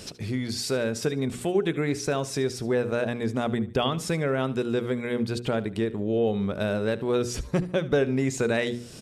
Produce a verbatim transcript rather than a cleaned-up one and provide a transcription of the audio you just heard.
who's uh, sitting in four degrees Celsius weather and has now been dancing around the living room just trying to get warm. Uh, that was Bernice. And hey,